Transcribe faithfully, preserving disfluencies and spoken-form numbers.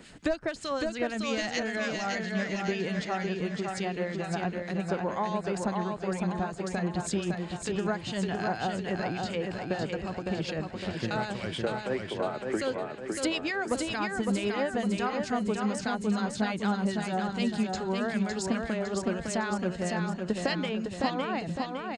Phil Crystal is going to be an editor at large, and you're going to be in charge of Industry Standard. And I, I think that we're all, based on your reporting in the past, excited to see the direction uh, that you take the, the publication. Congratulations. Uh, Thanks a lot. So, Steve, you're a Wisconsin native, and Donald Trump was in Wisconsin last night on his uh, thank you tour, and we're just going to play a little bit of sound of him defending Paul Ryan.